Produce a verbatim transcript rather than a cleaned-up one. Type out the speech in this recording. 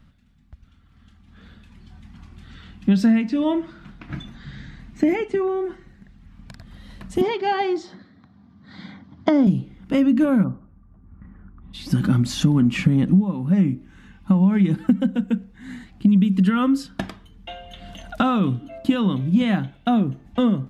You want to say hey to him? Say hey to him. Say hey, guys. Hey, baby girl. She's like, I'm so entranced. Whoa, hey, how are you? Can you beat the drums? Oh, kill him. Yeah. Oh, uh.